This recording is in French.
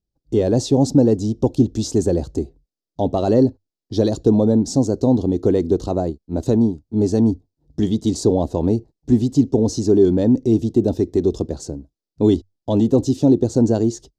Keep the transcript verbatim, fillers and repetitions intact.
et à l'assurance maladie pour qu'ils puissent les alerter. En parallèle, j'alerte moi-même sans attendre mes collègues de travail, ma famille, mes amis. Plus vite ils seront informés, plus vite ils pourront s'isoler eux-mêmes et éviter d'infecter d'autres personnes. Oui, en identifiant les personnes à risque,